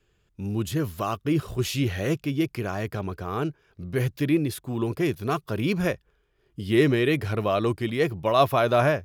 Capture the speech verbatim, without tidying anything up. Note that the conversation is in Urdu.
مجھے واقعی خوشی ہے کہ یہ کرایے کا مکان بہترین اسکولوں کے اتنا قریب ہے۔ یہ میرے گھر والوں کے لیے ایک بڑا فائدہ ہے۔